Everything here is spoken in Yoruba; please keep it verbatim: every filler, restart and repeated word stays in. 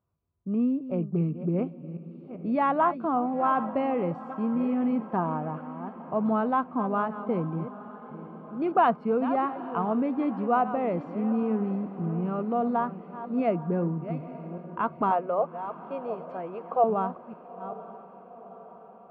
ní ẹ̀gbẹ̀ẹ̀gbẹ́. Ìyá alákàn wá bẹ̀rẹ̀ sí ní rìn tààrà, ọmọ alákàn wá tẹ̀lé. Nígbà tí ó yá, àwọn méjèèjì wá bẹ̀rẹ̀ sí ní rin ìrìn ọlọ́lá ní ẹ̀gbẹ́ odò. Apàlọ́, kí ni ìtàn yìí kọ́ wa?